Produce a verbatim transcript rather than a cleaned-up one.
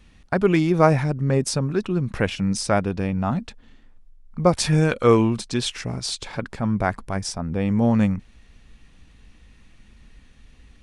I believe I had made some little impression Saturday night, but her old distrust had come back by Sunday morning.